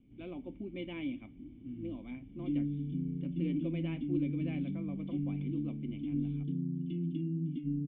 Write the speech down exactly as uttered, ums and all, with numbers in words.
แล้วเราก็พูดไม่ได้ครับนึกออกไหมนอกจากจะเตือนก็ไม่ได้พูดอะไรก็ไม่ได้แล้วก็เราก็ต้องปล่อยให้ลูกเราเป็นอย่างนั้นแหละครับ